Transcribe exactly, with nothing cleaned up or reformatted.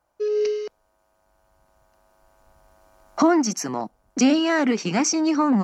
本日も ジェイアール 東日本